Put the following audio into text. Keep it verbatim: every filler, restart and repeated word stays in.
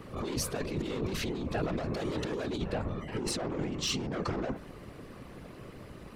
vista che viene finita la battaglia per la vita, e sono vicino con la